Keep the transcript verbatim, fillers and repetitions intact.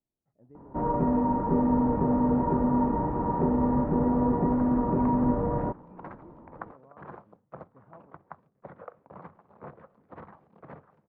And they